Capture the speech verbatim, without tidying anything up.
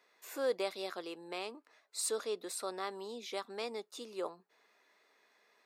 Feu derrière les mains serait de son amie Germaine Tillion.